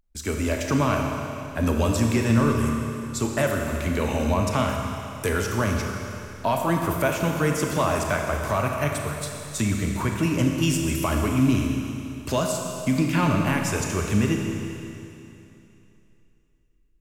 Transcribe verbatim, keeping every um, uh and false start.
is go the extra mile, and the ones who get in early so everyone can go home on time. There's Grainger, offering professional-grade supplies backed by product experts so you can quickly and easily find what you need. Plus, you can count on access to a committed